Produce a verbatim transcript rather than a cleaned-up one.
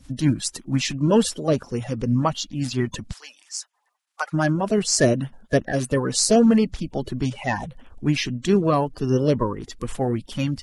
deduced we should most likely have been much easier to please. But my mother said that as there were so many people to be had, we should do well to deliberate before we came to